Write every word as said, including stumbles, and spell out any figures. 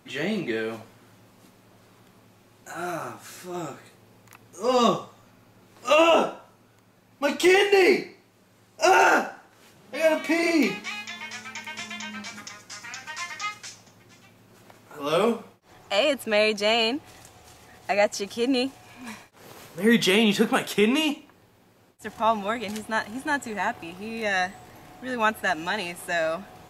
Django. Ah, fuck. Ugh. Ugh. My kidney. Ah. I gotta pee. Hello? Hey, it's Mary Jane. I got your kidney. Mary Jane, you took my kidney? Mister Paul Morgan, he's not he's not too happy. He uh, really wants that money, so